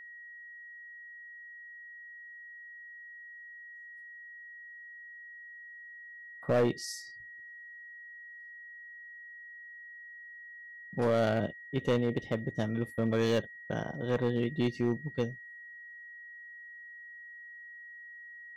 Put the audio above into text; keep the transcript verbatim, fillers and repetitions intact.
كويس. وايه تاني بتحب تعمله في يومك غير غير اليوتيوب وكده؟